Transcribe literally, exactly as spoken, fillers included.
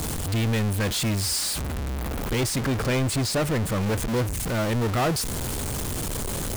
demons that she's basically claims she's suffering from with, with uh, in regards